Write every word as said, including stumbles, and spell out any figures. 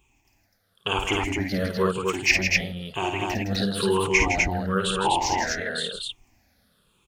After he began working for Cheney, Addington was influential in numerous policy areas.